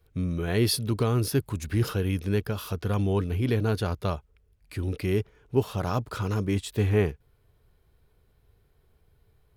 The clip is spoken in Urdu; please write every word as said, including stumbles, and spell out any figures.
میں اس دکان سے کچھ بھی خریدنے کا خطرہ مول نہیں لینا چاہتا کیونکہ وہ خراب کھانا بیچتے ہیں۔